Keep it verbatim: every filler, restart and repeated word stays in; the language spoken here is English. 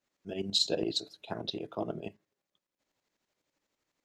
mainstays of the county economy.